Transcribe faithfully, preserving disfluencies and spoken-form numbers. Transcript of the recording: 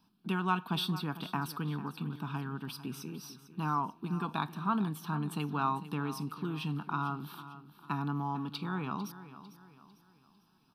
there are a lot of questions you have to ask when you're working with a higher order species. Now, we can go back to Hahnemann's time and say, well, there is inclusion of animal materials.